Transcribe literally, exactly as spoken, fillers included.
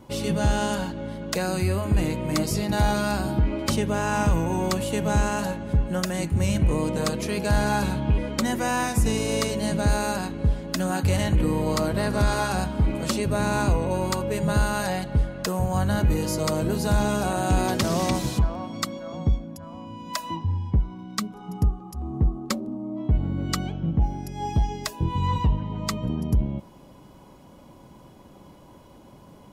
Shiba, girl, you make me sinner. Shiba, oh Shiba, no make me pull the trigger. Never say never, no I can do whatever. For Shiba, oh be mine, don't wanna be so loser, no.